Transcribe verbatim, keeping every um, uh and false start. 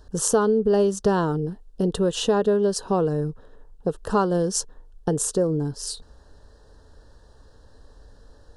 The sun blazed down into a shadowless hollow of colours and stillness.